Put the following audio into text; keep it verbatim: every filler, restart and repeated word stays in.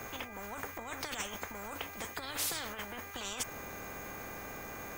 In mode or the write mode, the cursor will be placed